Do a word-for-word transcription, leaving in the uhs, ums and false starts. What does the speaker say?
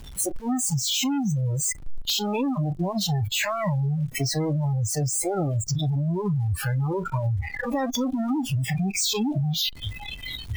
Suppose his chooses, she may have the pleasure of trying, if his old one is so silly as to give a new one for an old one, without taking anything for the exchange.